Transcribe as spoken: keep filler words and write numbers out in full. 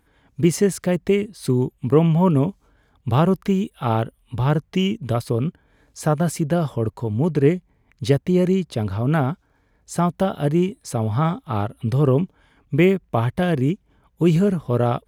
ᱵᱤᱥᱮᱥ ᱠᱟᱭᱛᱮ ᱥᱩᱵᱨᱚᱢᱵᱷᱚᱱᱚ ᱵᱷᱟᱨᱚᱛᱤ ᱟᱨ ᱵᱷᱟᱨᱚᱛᱤᱫᱟᱥᱚᱱ ᱥᱟᱫᱟᱥᱤᱫᱟᱹ ᱦᱚᱲᱠᱚ ᱢᱩᱫᱽᱨᱮ ᱡᱟᱹᱛᱤᱭᱟᱹᱨᱤ ᱪᱟᱸᱜᱷᱟᱣᱱᱟ, ᱥᱟᱣᱛᱟᱹᱨᱤ ᱥᱟᱣᱦᱟ ᱟᱨ ᱫᱷᱚᱨᱚᱢ ᱵᱮᱯᱟᱦᱴᱟᱨᱤ ᱩᱭᱦᱟᱹᱨ ᱦᱚᱨᱟ